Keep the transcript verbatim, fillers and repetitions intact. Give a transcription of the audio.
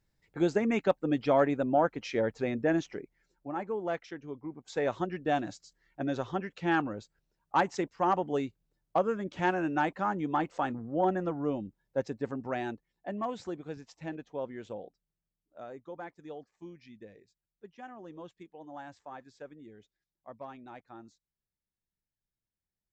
because they make up the majority of the market share today in dentistry. When I go lecture to a group of, say, one hundred dentists, and there's one hundred cameras, I'd say probably, other than Canon and Nikon, you might find one in the room that's a different brand, and mostly because it's ten to twelve years old. Uh, go back to the old Fuji days. But generally, most people in the last five to seven years are buying Nikons